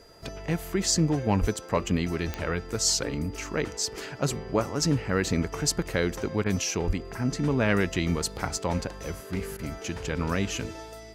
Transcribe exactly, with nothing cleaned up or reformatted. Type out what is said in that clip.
Every single one of its progeny would inherit the same traits, as well as inheriting the CRISPR code that would ensure the anti-malaria gene was passed on to every future generation.